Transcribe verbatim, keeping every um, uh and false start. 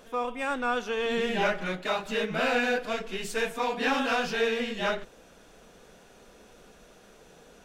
Fort bien nager. Il n'y a que le quartier maître qui sait fort bien nager. Il y a